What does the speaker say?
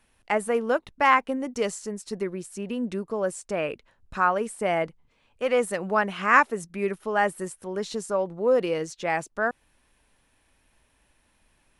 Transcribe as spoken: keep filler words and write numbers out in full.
As they looked back in the distance to the receding ducal estate, Polly said, "It isn't one half as beautiful as this delicious old wood is, Jasper."